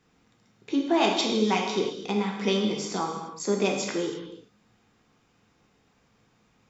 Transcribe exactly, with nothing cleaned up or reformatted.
People actually like it and are playing the song, so that's great.